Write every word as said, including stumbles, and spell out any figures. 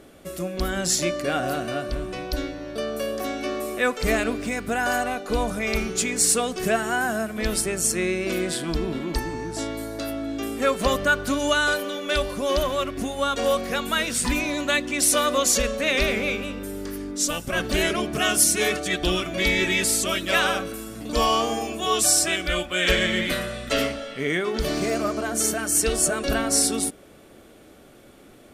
Mágica, eu quero quebrar a corrente e soltar meus desejos. Eu vou tatuar no meu corpo a boca mais linda que só você tem, só pra ter o prazer de dormir e sonhar com você, meu bem. Eu quero abraçar seus abraços